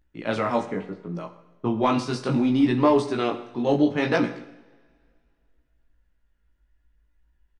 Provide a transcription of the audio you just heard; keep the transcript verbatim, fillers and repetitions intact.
as our healthcare system, though. The one system we needed most in a global pandemic.